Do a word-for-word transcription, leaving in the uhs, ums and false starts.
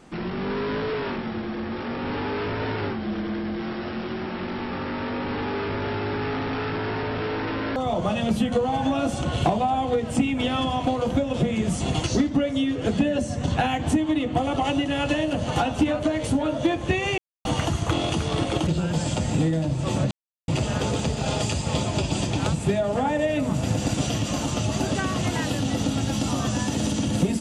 My name is Chico Robles, along with Team Yamaha Motor Philippines. We bring you this activity. Palapakan din natin ang T F X one fifty! They're riding.